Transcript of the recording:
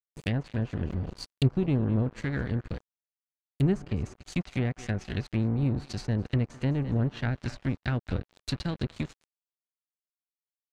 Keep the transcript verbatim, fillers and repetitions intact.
advanced measurement modes, including remote trigger input. In this case, a Q three X sensor is being used to send an extended one-shot discrete output to tell the Q